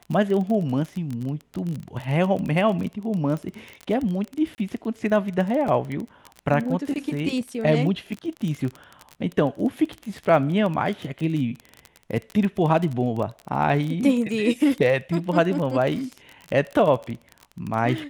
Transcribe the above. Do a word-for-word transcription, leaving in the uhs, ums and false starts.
mas é um romance muito, real, realmente romance, que é muito difícil acontecer na vida real, viu? Pra muito acontecer, fictício, é né? muito fictício. Então, o fictício pra mim é mais aquele, é tiro, porrada e bomba. Aí, entendi. É, tiro, porrada e bomba, aí é top. Mas